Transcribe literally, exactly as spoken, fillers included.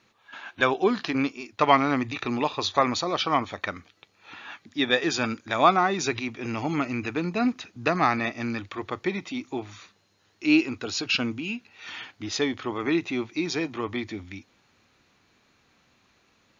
لو قلت ان طبعا انا مديك الملخص بتاع المسألة عشان اعرف اكمل، يبقى اذا لو انا عايز اجيب ان هما independent ده معناه ان ال probability of A intersection B بيساوي probability of A زائد probability of B.